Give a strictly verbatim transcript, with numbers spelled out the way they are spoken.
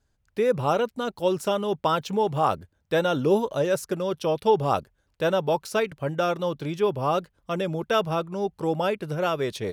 તે ભારતના કોલસાનો પાંચમો ભાગ, તેના લોહ અયસ્કનો ચોથો ભાગ, તેના બોક્સાઈટ ભંડારનો ત્રીજો ભાગ અને મોટાભાગનું ક્રોમાઈટ ધરાવે છે.